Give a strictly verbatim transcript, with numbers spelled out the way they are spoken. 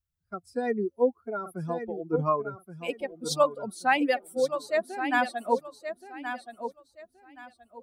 gaat zij nu ook graven helpen onderhouden. Ik heb besloten om zijn werk voor te zetten, na zijn overzetten, na zijn overzetten, na zijn